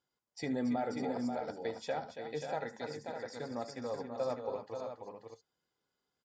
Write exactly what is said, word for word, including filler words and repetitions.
Sin embargo, sin embargo hasta la fecha, esta reclasificación no ha sido adoptada por otros.